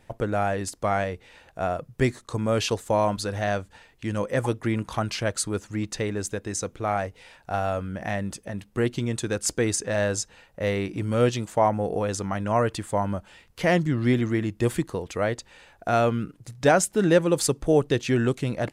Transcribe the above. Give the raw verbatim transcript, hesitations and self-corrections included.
monopolized by uh, big commercial farms that have, you know, evergreen contracts with retailers that they supply, um, and and breaking into that space as a emerging farmer or as a minority farmer can be really, really difficult, right? Um, does the level of support that you're looking at